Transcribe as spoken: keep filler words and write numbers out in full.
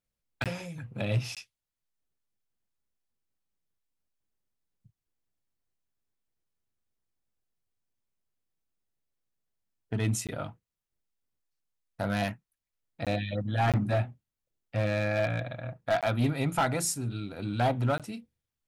ماشي. فرنسي اه. تمام. آه، اللاعب ده آه، آه، ينفع جس اللاعب دلوقتي؟